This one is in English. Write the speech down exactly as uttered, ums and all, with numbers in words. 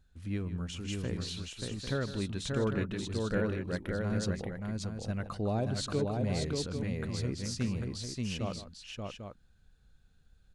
View of Mercer's face was terribly distorted, it was barely recognizable, and a kaleidoscope maze of incoherent scenes shot